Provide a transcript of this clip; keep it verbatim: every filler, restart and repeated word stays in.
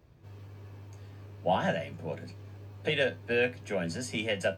Why are they important? Peter Burke joins us. He heads up